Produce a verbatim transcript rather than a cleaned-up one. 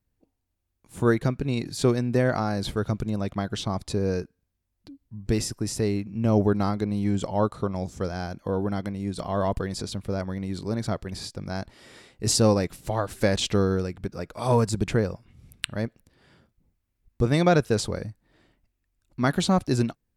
for a company, so in their eyes, for a company like Microsoft to basically say, no, we're not going to use our kernel for that, or we're not going to use our operating system for that, we're going to use a Linux operating system, that is so like far-fetched, or like like oh, it's a betrayal, right? But think about it this way. Microsoft is an